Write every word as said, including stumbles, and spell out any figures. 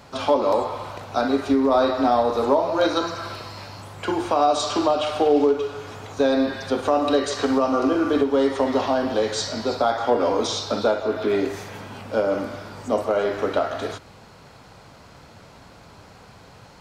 hollow, and if you ride now the wrong rhythm, too fast, too much forward, then the front legs can run a little bit away from the hind legs and the back hollows, and that would be um, not very productive.